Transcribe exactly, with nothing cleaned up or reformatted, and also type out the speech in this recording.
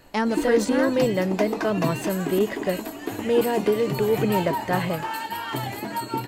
सर्दियों में लंदन का मौसम देखकर मेरा दिल डूबने लगता है।